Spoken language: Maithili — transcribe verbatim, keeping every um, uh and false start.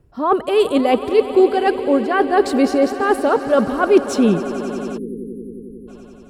हम एहि इलेक्ट्रिक कुकरक ऊर्जा दक्ष विशेषतासँ प्रभावित छी।